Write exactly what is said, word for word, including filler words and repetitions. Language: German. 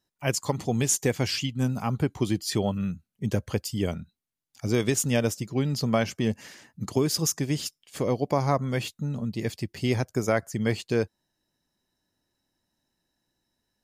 als Kompromiss der verschiedenen Ampelpositionen interpretieren. Also wir wissen ja, dass die Grünen zum Beispiel ein größeres Gewicht für Europa haben möchten und die F D P hat gesagt, sie möchte